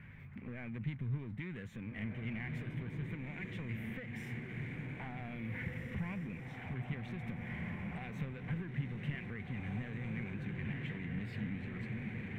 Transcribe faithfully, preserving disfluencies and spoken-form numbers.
uh, the people who will do this and, and gain access to a system will actually fix um, problems with your system uh, so that other people can't break in and they're the only ones who can actually misuse it.